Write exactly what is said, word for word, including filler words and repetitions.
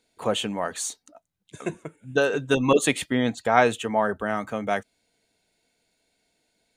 question marks. the the most experienced guy is Jamari Brown coming back.